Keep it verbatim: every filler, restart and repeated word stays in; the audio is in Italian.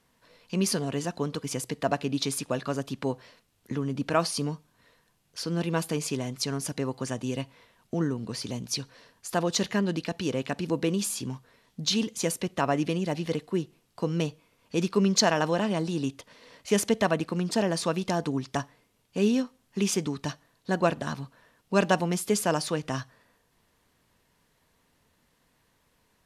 e mi sono resa conto che si aspettava che dicessi qualcosa tipo lunedì prossimo. Sono rimasta in silenzio, non sapevo cosa dire. Un lungo silenzio. Stavo cercando di capire e capivo benissimo. Jill si aspettava di venire a vivere qui, con me, e di cominciare a lavorare a Lilith. Si aspettava di cominciare la sua vita adulta. E io, lì seduta, la guardavo. Guardavo me stessa alla sua età.